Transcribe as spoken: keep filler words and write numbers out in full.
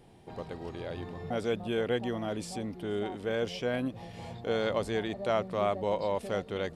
kategóriáiban. Ez egy regionális szintű verseny, azért itt általában a feltörekvő